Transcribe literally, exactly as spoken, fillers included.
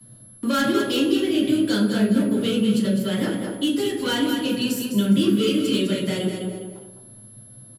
వారు ఎన్యూమరేటివ్ కంకార్డ్ను ఉపయోగించడం ద్వారా ఇతర క్వాలిఫికేటివ్స్ నుండి వేరు చేయబడతారు.